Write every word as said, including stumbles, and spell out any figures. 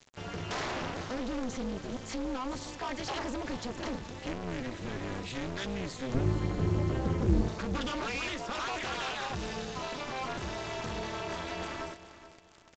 Öldürün seni diye. Senin namussuz kardeşin kızımı kaçırdı. Kim bu herifler ya? Şirinden mi istiyorlar? Kıpırdama! Polis!